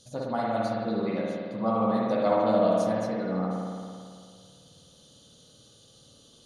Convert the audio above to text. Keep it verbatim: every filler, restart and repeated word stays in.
Aquestes mai van ser traduïdes, probablement a causa de l'absència de donants.